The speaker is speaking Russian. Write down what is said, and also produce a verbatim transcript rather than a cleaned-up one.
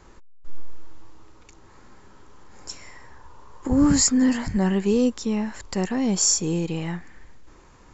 познер норвегия вторая серия